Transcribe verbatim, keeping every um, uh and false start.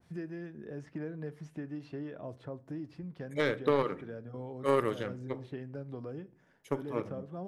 dedi eskilerin nefis dediği şeyi alçalttığı için kendi Evet doğru. yüceltmiştir. Yani o, o Doğru hocam. terazinin Çok şeyinden dolayı çok öyle bir doğru. tabir. Ama